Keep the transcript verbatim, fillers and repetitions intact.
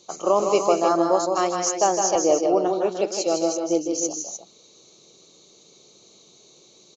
Rompe con ambos a instancia de algunas reflexiones de Lisa.